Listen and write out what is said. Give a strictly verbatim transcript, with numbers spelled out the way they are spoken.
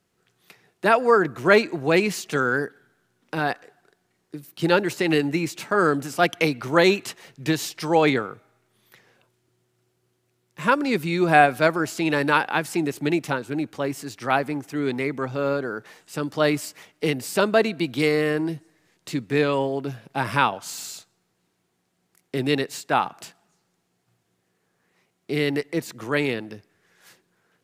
That word great waster, uh, can understand it in these terms. It's like a great destroyer. How many of you have ever seen, I not, I've seen this many times, many places, driving through a neighborhood or someplace, and somebody began to build a house, and then it stopped. And it's grand.